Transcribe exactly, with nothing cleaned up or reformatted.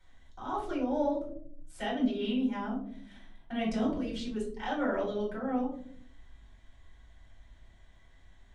Awfully old, seventy anyhow, and I don't believe she was ever a little girl.